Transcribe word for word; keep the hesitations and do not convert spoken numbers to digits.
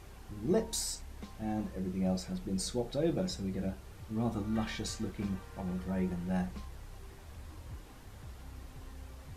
lips, and everything else has been swapped over, so we get a rather luscious looking Ronald Reagan there.